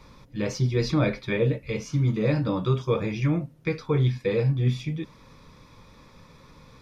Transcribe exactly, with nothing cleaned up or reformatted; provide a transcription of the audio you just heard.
La situation actuelle est similaire dans d'autres régions pétrolifères du sud.